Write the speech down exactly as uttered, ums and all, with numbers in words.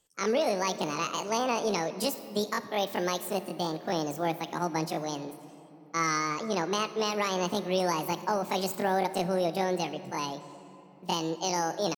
I'm really liking that. Atlanta, you know, just the upgrade from Mike Smith to Dan Quinn is worth like a whole bunch of wins. Uh, you know, Matt, Matt Ryan, I think, realized, like, oh, if I just throw it up to Julio Jones every play, then it'll, you